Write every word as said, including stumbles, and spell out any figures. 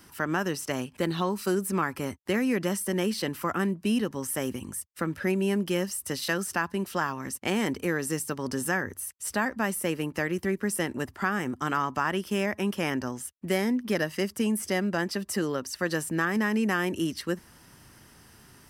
For Mother's Day, then Whole Foods Market. They're your destination for unbeatable savings. From premium gifts to show-stopping flowers and irresistible desserts. Start by saving thirty-three percent with Prime on all body care and candles. Then get a fifteen stem bunch of tulips for just nine ninety-nine each with